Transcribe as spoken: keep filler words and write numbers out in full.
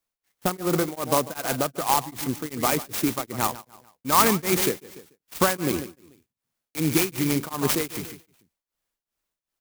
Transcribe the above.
Tell me a little bit more about that. I'd love to offer you some free advice to see if I can help. Non-invasive, friendly, engaging in conversation.